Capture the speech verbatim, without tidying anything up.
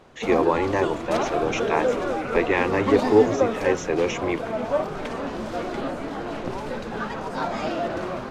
خیابانی نگفتن صداش قطع، وگرنه یه بغضی ته صداش میبود.